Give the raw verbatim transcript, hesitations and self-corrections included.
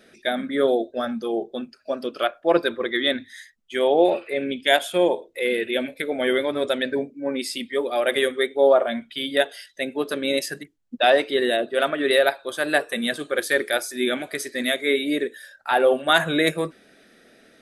cambio cuanto, cuanto transporte, porque bien, yo en mi caso, eh, digamos que como yo vengo de- también de un municipio, ahora que yo vengo a Barranquilla, tengo también esa dificultad de que la- yo la mayoría de las cosas las tenía súper cerca. Si digamos que si tenía que ir a lo más lejos